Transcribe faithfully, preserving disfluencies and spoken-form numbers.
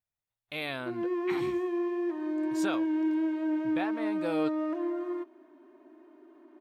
And so, Batman goes...